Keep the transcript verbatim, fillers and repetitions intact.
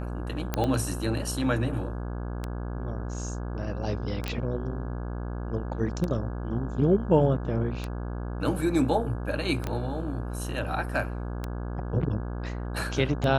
Não tem nem como assistir, eu nem assisti, mas nem vou. Nossa, live action eu não, não curto não. Não vi um bom até hoje. Não viu nenhum bom? Pera aí, como será, cara? Aquele da,